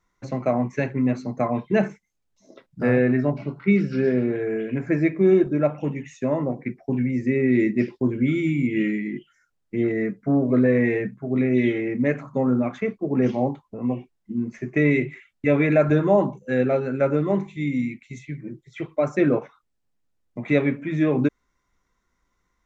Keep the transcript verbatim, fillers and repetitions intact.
neuf cent quarante-cinq mille neuf cent quarante-neuf, euh, les entreprises euh, ne faisaient que de la production, donc ils produisaient des produits et, et pour, les, pour les mettre dans le marché, pour les vendre. Donc, c'était, il y avait la demande, euh, la, la demande qui, qui, qui surpassait l'offre. Donc, il y avait plusieurs